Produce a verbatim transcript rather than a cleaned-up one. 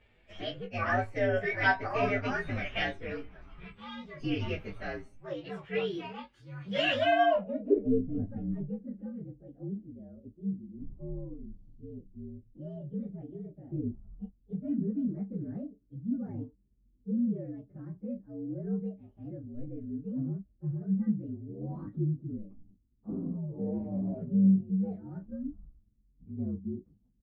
It also compensated because of my Hasbro G gift it does. Wait, it's free. Yeah! If they're moving left and right, if you like see your like crosses a little bit ahead of where they're moving, sometimes they walk into it. Oh, isn't that awesome? So deep.